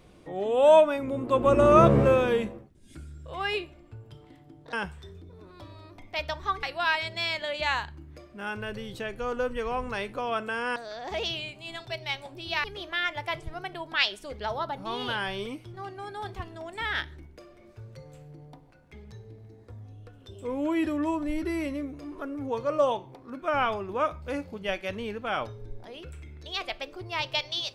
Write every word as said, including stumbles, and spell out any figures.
โอ้แมงมุมตัวเบลอเลยอุ้ยอ่ะแต่ตรงห้องไหนวะแน่ๆเลยอ่ะนั่นนะดิชายก็เริ่มจากห้องไหนก่อนนะเอ้ยนี่ต้องเป็นแมงมุมที่ยากที่มีม่านแล้วกันฉันว่ามันดูใหม่สุดแล้วว่าบันนี่ห้องไหนนู่นนู่นนู่นทางนู้นน่ะอุ้ยดูรูปนี้ดินี่มันหัวกะโหลกหรือเปล่าหรือว่าเอ๊ะคุณยายแกนนี่หรือเปล่าเอ้ยนี่อาจจะเป็นคุณยายแกนนี่